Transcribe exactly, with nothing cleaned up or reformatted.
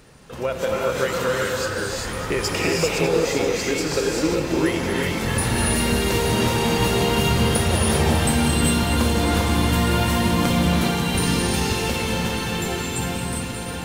Weapon for Great Nerds is Cabotola Cheese. This is a blue breed.